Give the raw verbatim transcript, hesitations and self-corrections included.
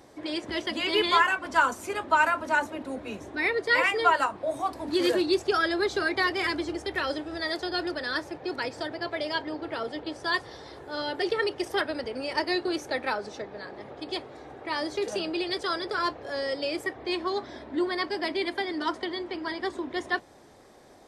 Place कर सकते हैं। ये भी बारह पचास, सिर्फ बारह पचास में टू पीस, बारह पचास वाला बहुत खूबसूरत। ये देखो, ये इसकी ऑल ओवर शर्ट आ गई। आप इसका ट्राउजर पे बनाना चाहो तो आप लोग बना सकते हो। बाईस सौ रुपए का पड़ेगा आप लोगों को ट्राउजर के साथ, बल्कि हम इक्कीस सौ रुपए में देंगे अगर कोई इसका ट्राउजर शर्ट बनाना है। ठीक है, ट्राउजर शर्ट सेम भी लेना चाहो ना तो आप ले सकते हो। ब्लू मैंने आपका कर दिया रेफर, इनबॉक्स कर दें। पिंक वाले का सूट का स्टफ